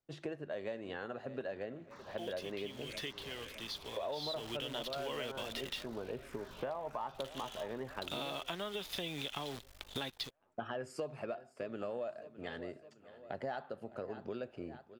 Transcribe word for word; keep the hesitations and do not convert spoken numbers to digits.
مشكلة الأغاني، يعني أنا باحب الأغاني، باحب الأغاني جدًا. Will take care of these for وأول us, مرة so we don't have to worry about it. الإكس وما الإكس وبتاع، وقعدت أسمع في أغاني حزينة. Uh, another thing I would like to لحد الصبح بقى، فاهم اللي هو يعني بعد كده قعدت أفكر أقول باقول لك إيه